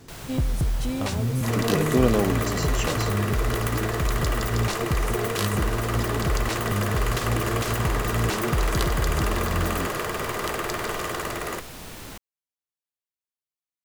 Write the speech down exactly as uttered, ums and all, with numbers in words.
Температура на улице сейчас.